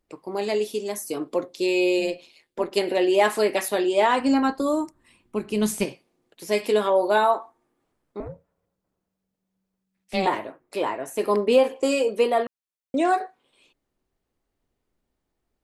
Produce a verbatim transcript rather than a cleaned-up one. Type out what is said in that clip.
pues cómo es la legislación, porque, porque en realidad fue de casualidad que la mató, porque no sé. Tú sabes que los abogados, ¿Mm? Claro, claro, se convierte, ve la luz del Señor